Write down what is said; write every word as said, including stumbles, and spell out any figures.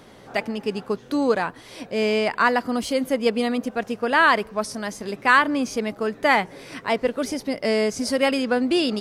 tecniche di cottura, eh, alla conoscenza di abbinamenti particolari che possono essere le carni insieme col tè, ai percorsi eh, sensoriali dei bambini